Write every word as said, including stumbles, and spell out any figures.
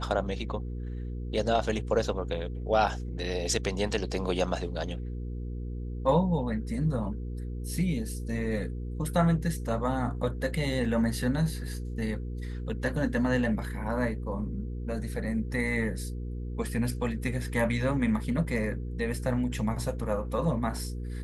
viajar a México y andaba feliz por eso, porque, guau, de ese pendiente lo tengo ya más de un año. Oh, entiendo. Sí, este, justamente estaba, ahorita que lo mencionas, este, ahorita con el tema de la embajada y con las diferentes cuestiones políticas que ha habido, me imagino que debe estar mucho más saturado todo, más